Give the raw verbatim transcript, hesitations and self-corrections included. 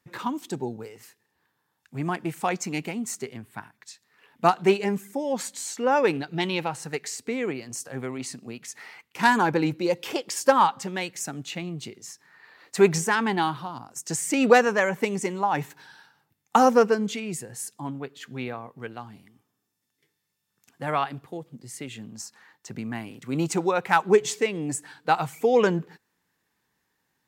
comfortable with. We might be fighting against it, in fact. But the enforced slowing that many of us have experienced over recent weeks can, I believe, be a kickstart to make some changes, to examine our hearts, to see whether there are things in life other than Jesus on which we are relying. There are important decisions to be made. We need to work out which things that have fallen